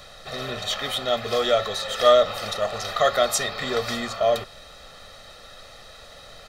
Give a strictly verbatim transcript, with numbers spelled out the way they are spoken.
In the description down below, y'all go subscribe before we start posting car content, P O Vs, all